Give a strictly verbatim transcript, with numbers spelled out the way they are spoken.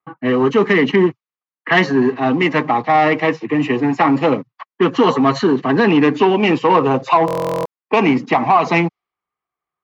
哎，我就可以去开始呃 Meet 打开，开始跟学生上课，就做什么事，反正你的桌面所有的操跟你讲话的声音